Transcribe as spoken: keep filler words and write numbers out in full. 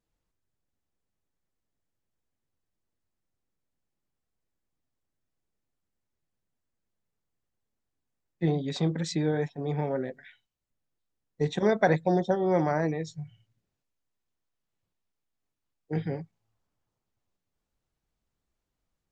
Sí, yo siempre he sido de esta misma manera. De hecho, me parezco mucho a mi mamá en eso. Ujú.